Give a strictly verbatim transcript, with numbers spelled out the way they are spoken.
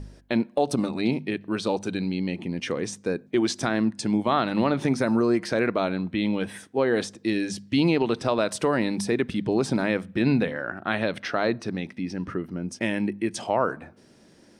And ultimately, it resulted in me making a choice that it was time to move on. And one of the things I'm really excited about in being with Lawyerist is being able to tell that story and say to people, listen, I have been there. I have tried to make these improvements, and it's hard.